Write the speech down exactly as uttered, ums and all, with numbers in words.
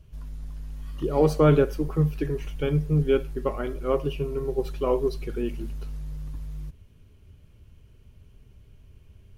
Die Auswahl der zukünftigen Studenten wird über einen örtlichen Numerus Clausus geregelt.